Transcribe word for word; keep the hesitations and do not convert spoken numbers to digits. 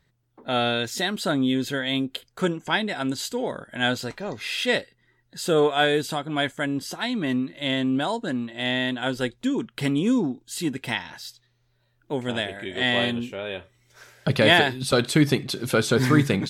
uh, Samsung user and couldn't find it on the store. And I was like, oh, shit. So I was talking to my friend Simon in Melbourne, and I was like, dude, can you see the cast over I there? Google and Play in Australia. Okay, yeah. so, so two things. So, so three things.